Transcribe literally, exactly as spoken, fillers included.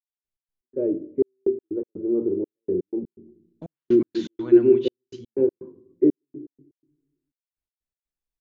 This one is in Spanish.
Ay, que es la canción más hermosa del mundo. Suena muchísimo.